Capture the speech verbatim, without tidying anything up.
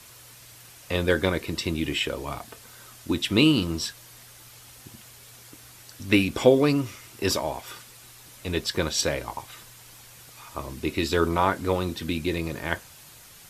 and they're going to continue to show up, which means the polling is off, and it's going to stay off um, because they're not going to be getting an act